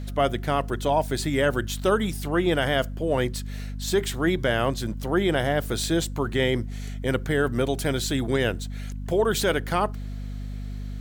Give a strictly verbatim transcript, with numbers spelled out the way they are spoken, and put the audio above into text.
By the conference office, he averaged thirty-three and a half points, six rebounds, and three and a half assists per game in a pair of Middle Tennessee wins. Porter set a comp